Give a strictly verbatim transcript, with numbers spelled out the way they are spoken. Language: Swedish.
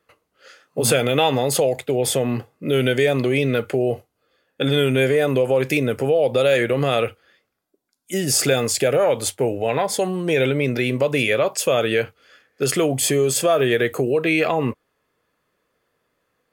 Och sen en annan sak då som nu när vi ändå är inne på, eller nu när vi ändå har varit inne på vadar, är ju de här isländska rödspoarna som mer eller mindre invaderat Sverige. Det slogs ju Sverige-rekord i an-